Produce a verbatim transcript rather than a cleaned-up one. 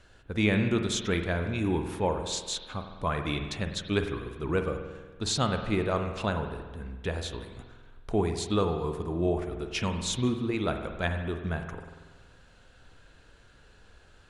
At the end of the straight avenue of forests cut by the intense glitter of the river, the sun appeared unclouded and dazzling, poised low over the water that shone smoothly like a band of metal.